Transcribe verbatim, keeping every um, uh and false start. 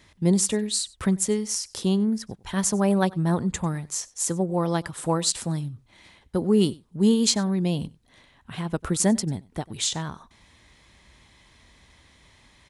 Ministers, princes, kings will pass away like mountain torrents, civil war like a forest flame. But we, we shall remain. I have a presentiment that we shall.